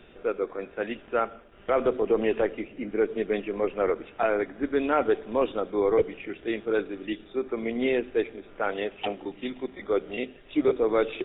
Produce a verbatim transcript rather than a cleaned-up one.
do końca lipca prawdopodobnie takich imprez nie będzie można robić. Ale gdyby nawet można było robić już te imprezy w lipcu, to my nie jesteśmy w stanie w ciągu kilku tygodni przygotować